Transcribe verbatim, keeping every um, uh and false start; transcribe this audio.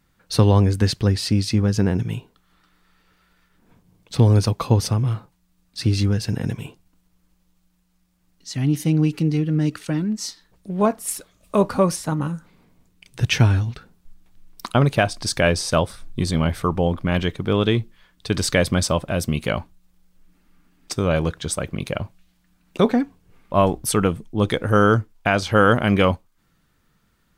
so long as this place sees you as an enemy. So long as Oko-sama sees you as an enemy. Is there anything we can do to make friends? What's Oko-sama? The child. I'm going to cast Disguise Self using my Firbolg magic ability to disguise myself as Miko, so that I look just like Miko. Okay. I'll sort of look at her as her and go,